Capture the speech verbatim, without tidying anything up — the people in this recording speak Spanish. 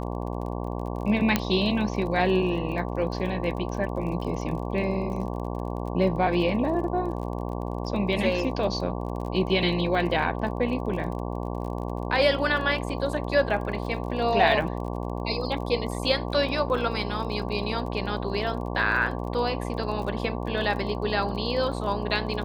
Me imagino, si igual las producciones de Pixar como que siempre les va bien, la verdad. Son bien Sí. exitosos y tienen igual ya hartas películas. Hay algunas más exitosas que otras, por ejemplo, Claro, hay unas que siento yo, por lo menos, mi opinión, que no tuvieron tanto éxito como por ejemplo la película Unidos o Un Gran Dinosaurio